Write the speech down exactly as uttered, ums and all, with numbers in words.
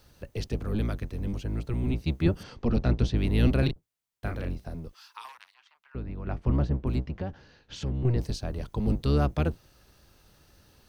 este problema que tenemos en nuestro municipio, por lo tanto se vinieron reali- están realizando. Ahora, yo siempre lo digo, las formas en política son muy necesarias, como en toda parte.